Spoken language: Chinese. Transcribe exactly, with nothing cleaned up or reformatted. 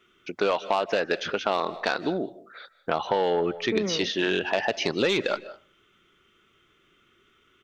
都要花在在车上赶路，然后这个其实还、嗯、还挺累的。